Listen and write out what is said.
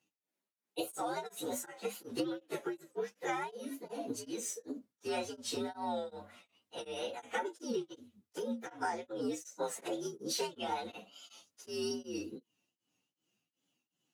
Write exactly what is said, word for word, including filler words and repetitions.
história, assim, só que assim, tem muita coisa por trás, né, disso, que a gente não... É, acaba que quem trabalha com isso consegue enxergar, né, que